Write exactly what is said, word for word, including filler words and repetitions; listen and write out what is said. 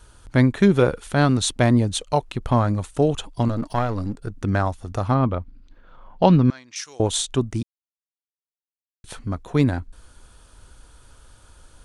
Vancouver found the Spaniards occupying a fort on an island at the mouth of the harbour. On the main shore stood the Maquina,